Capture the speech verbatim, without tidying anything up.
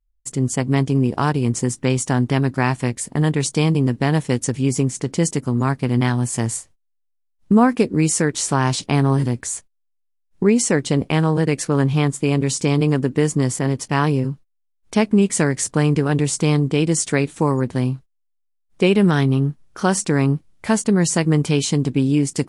in segmenting the audiences based on demographics and understanding the benefits of using statistical market analysis. Market research slash analytics. Research and analytics will enhance the understanding of the business and its value. Techniques are explained to understand data straightforwardly. Data mining, clustering, customer segmentation to be used to